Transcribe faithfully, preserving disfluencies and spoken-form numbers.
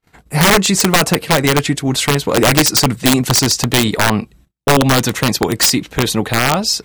How would you sort of articulate the attitude towards transport? I guess it's sort of the emphasis to be on all modes of transport except personal cars.